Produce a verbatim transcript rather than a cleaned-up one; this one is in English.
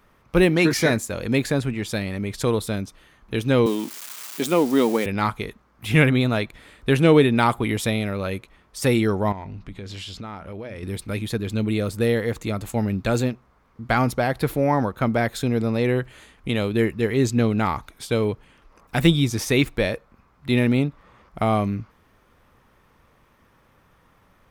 But it makes sure. sense, though. It makes sense what you're saying. It makes total sense. There's no there's no real way to knock it. You know what I mean? Like, there's no way to knock what you're saying or, like, say you're wrong because there's just not a way. There's, like you said, there's nobody else there. If D'Onta Foreman doesn't bounce back to form or come back sooner than later, you know, there there is no knock. So I think he's a safe bet. Do you know what I mean? Um,